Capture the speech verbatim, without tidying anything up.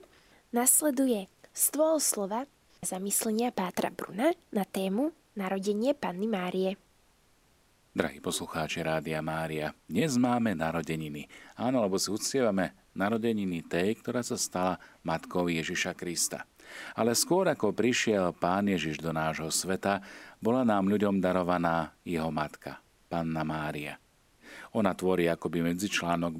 Nasleduje stôl slova zamyslenia Pátra Bruna na tému Narodenie Panny Márie. Drahí poslucháči Rádia Mária, dnes máme narodeniny. Áno, lebo si uctievame narodeniny tej, ktorá sa stala matkou Ježiša Krista. Ale skôr ako prišiel Pán Ježiš do nášho sveta, bola nám ľuďom darovaná jeho matka, Panna Mária. Ona tvorí akoby medzičlánok